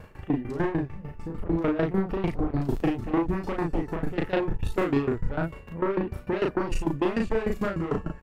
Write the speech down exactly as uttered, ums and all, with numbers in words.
Que doença, você falou lá que não tem como, trinta e um com quarenta e quatro é cada pistoleiro, tá? Foi, foi a coincidência ou ele mandou?